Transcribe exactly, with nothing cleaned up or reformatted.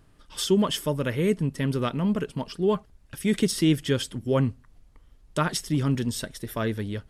so much further ahead in terms of that number, it's much lower. If you could save just one, that's three hundred sixty-five a year.